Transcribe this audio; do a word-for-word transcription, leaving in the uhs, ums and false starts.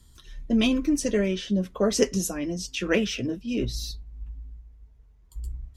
The main consideration of corset design is duration of use.